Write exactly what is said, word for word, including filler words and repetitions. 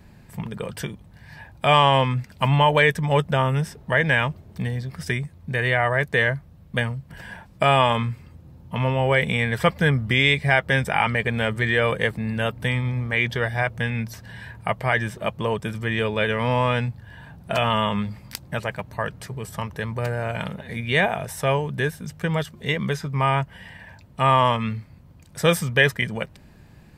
for me to go to. Um, I'm on my way to McDonald's right now. And as you can see, there they are right there. Bam. Um, I'm on my way in. If something big happens, I'll make another video. If nothing major happens, I'll probably just upload this video later on. Um, as like a part two or something. But uh, yeah, so this is pretty much it. This is my, um, so this is basically what